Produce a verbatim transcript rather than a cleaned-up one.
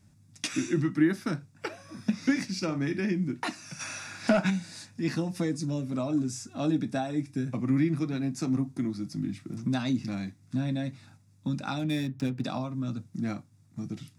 Überprüfen. Vielleicht ist da mehr dahinter. Ich hoffe jetzt mal für alles, alle Beteiligten. Aber Urin kommt ja nicht so am Rücken raus zum Beispiel. Nein. Nein, nein. nein. Und auch nicht äh, bei den Armen. Oder? Ja, oder